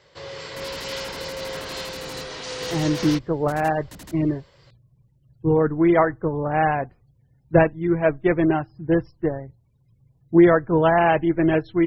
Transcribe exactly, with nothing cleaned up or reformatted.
and be glad in it. Lord, we are glad that you have given us this day. We are glad, even as we